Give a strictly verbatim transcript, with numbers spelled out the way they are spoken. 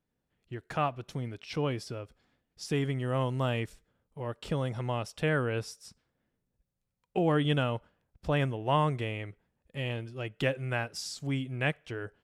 You're caught between the choice of saving your own life or killing Hamas terrorists, or, you know, playing the long game and like getting that sweet nectar